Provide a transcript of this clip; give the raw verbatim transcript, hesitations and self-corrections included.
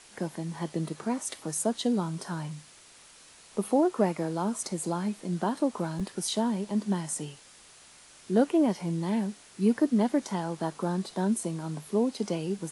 Guthrum had been depressed for such a long time. Before Gregor lost his life in battle, Grant was shy and mousy. Looking at him now, you could never tell that Grant dancing on the floor today was